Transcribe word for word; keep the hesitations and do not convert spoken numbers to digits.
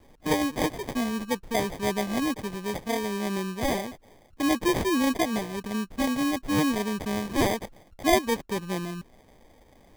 and ascertained the place where the hermitage was having them invest. The magician went at night, and, plunging upon Livingstone's left, heard this good woman.